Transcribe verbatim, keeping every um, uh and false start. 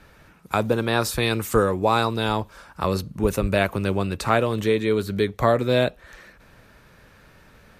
I've been a Mavs fan for a while now. I was with them back when they won the title, and J J was a big part of that.